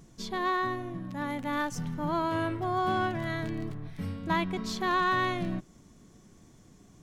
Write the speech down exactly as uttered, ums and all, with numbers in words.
Child, I've asked for more, and like a child